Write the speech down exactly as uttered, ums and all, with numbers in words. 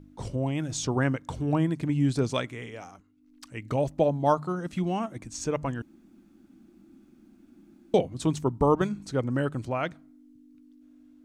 coin, a ceramic coin. It can be used as like a uh, a golf ball marker if you want. It could sit up on your... Oh, this one's for bourbon. It's got an American flag.